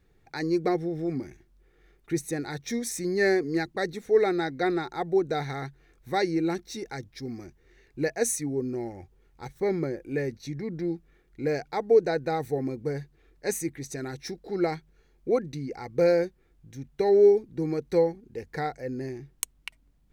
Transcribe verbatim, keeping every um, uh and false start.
anyigba ʋuʋu me. Christian Atsu si nye miakpadziƒola na Ghana abodaha va yi la tsi adzo me le esi wònɔ aƒe me le dziɖuɖu le abodada vɔ megbe. Esi Christian Atsu ku la, woɖii abe dutɔwo dometɔ ɖeka ene.